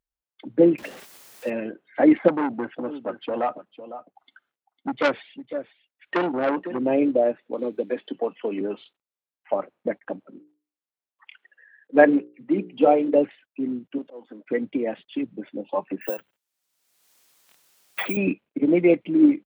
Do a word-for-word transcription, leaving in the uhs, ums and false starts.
built a sizable business for Chola, which has, which has still now remained as one of the best portfolios for that company. When Deep joined us in two thousand twenty as Chief Business Officer, he immediately